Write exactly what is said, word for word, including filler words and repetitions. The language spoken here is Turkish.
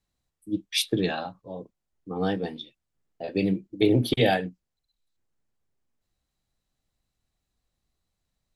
Gitmiştir ya. O Nanay bence. Ya benim benimki yani.